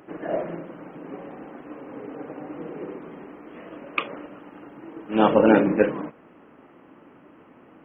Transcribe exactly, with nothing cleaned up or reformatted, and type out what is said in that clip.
ناخذنا من درس